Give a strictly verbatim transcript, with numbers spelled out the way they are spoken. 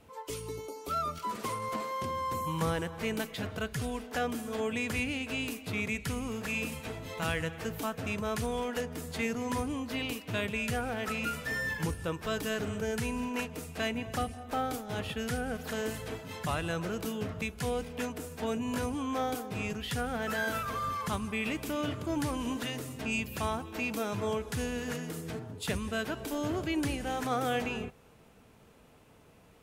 മാനത്തെ നക്ഷത്രക്കൂട്ടം ഒളിവീകി ചിരിതൂകി താഴത്ത് ഫാത്തിമ മോള് ചെറുമൊഞ്ചിൽ കളിയാടി മുത്തം പകർന്ന് നിന്നി കനിപ്പപ്പ അഷ്റഫ് പല മൃദൂട്ടി പോറ്റും പൊന്നുമ്മ ഇർഷാന അമ്പിളി തോൽക്കും മുഞ്ച് ഈ ഫാത്തിമ മോൾക്ക് ചെമ്പകപ്പൂവിൻ നിറമാണി